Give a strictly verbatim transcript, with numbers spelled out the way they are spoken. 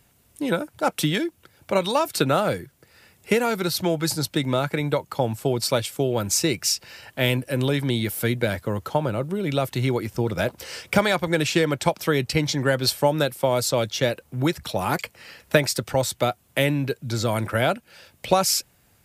You know, up to you. But I'd love to know. Head over to smallbusinessbigmarketing.com forward slash 416 and, and leave me your feedback or a comment. I'd really love to hear what you thought of that. Coming up, I'm going to share my top three attention grabbers from that fireside chat with Clark, thanks to Prosper and Design Crowd. Plus,